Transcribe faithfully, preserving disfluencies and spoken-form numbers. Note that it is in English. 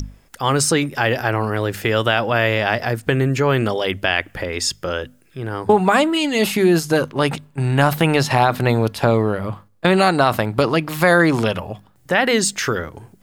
honestly, I, I don't really feel that way. I, I've been enjoying the laid-back pace, but, you know. Well, my main issue is that, like, nothing is happening with Toru. I mean, not nothing, but, like, very little. That is true.